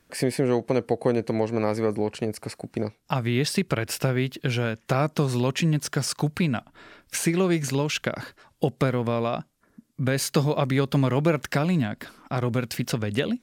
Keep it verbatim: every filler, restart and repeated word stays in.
si myslím, že úplne pokojne to môžeme nazývať zločinecká skupina. A vieš si predstaviť, že táto zločinecká skupina v silových zložkách operovala bez toho, aby o tom Robert Kaliňák a Robert Fico vedeli?